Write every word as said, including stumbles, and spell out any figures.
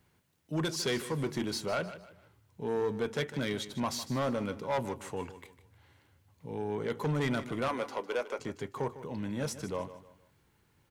Ordet Seifor betyder svärd och betecknar just massmördandet av vårt folk. Och jag kommer innan programmet ha berättat lite kort om min gäst idag.